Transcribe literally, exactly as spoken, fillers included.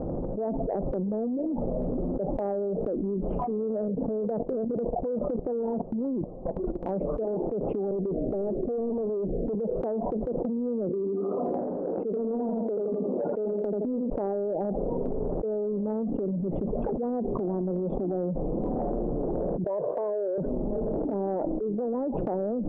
Just at the moment, the fires that you've seen and heard up over the course of the last week are still situated far further to the south of the community. To the north, there's a huge fire at Berry Mountain, which is twelve kilometers away. That fire uh, is a large fire.